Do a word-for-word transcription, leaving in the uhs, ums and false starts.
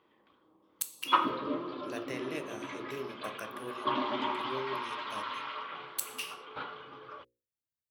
Latel lega i dini pa katoli kilwongo ni papa.